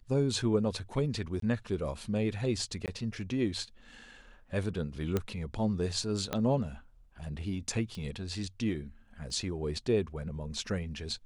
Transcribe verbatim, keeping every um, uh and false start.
Those who were not acquainted with Nekhludoff made haste to get introduced, evidently looking upon this as an honour, and he taking it as his due, as he always did when among strangers.